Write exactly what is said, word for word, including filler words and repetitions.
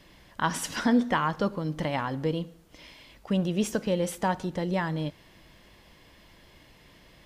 asfaltato con tre alberi. Quindi, visto che le estati italiane